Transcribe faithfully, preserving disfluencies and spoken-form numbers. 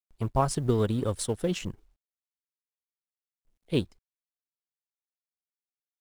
Impossibility of solvation. eight.